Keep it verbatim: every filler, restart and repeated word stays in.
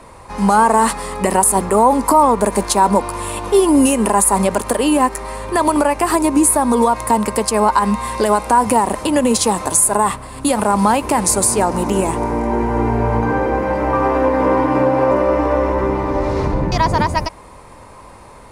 Marah dan rasa dongkol berkecamuk. Ingin rasanya berteriak, namun mereka hanya bisa meluapkan kekecewaan lewat tagar Indonesia Terserah yang ramaikan sosial media. Rasa-rasa